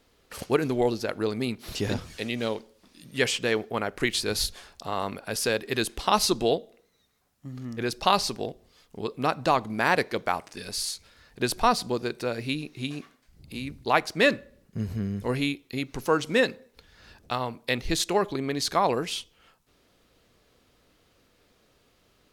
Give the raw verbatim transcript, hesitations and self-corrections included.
what in the world does that really mean? Yeah. And, and you know, yesterday when I preached this, um, I said, it is possible, mm-hmm. it is possible, well, not dogmatic about this, it is possible that uh, he he he likes men, mm-hmm. or he, he prefers men. Um, and historically, many scholars